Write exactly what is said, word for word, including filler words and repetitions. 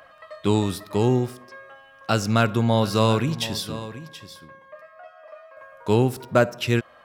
دزد گفت از مردم آزاری چه سود؟ گفت بد